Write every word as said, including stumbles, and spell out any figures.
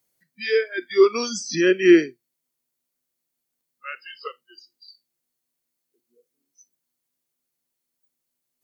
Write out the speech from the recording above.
nineteen seventy-six.